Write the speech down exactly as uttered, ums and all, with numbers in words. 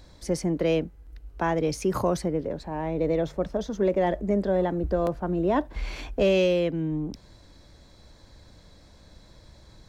pues es entre padres, hijos, herederos, o sea, herederos forzosos, suele quedar dentro del ámbito familiar. Eh,